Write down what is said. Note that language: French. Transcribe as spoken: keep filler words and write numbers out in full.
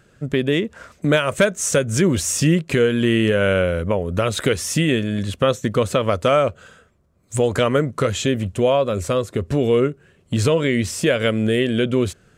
P D. Mais en fait, ça dit aussi que les... Euh, bon, dans ce cas-ci, je pense que les conservateurs vont quand même cocher victoire dans le sens que pour eux, ils ont réussi à ramener le dossier